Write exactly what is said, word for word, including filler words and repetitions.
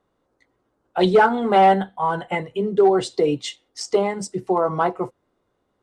A young man on an indoor stage stands before a microphone.